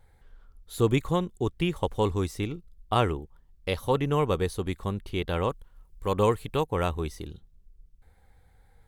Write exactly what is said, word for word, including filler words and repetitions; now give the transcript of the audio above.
ছবিখন অতি সফল হৈছিল আৰু এশ দিনৰ বাবে ছবিখন থিয়েটাৰত প্ৰদৰ্শিত কৰা হৈছিল।